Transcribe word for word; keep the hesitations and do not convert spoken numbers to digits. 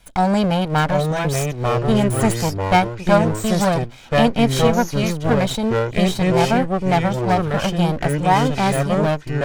only made matters worse. He insisted that go he would, and if she refused permission, he should never, never love her again as long as he lived.